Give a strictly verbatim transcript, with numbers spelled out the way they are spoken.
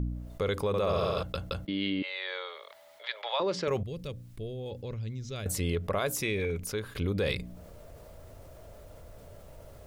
перекладали. І відбувалася робота по організації праці цих людей.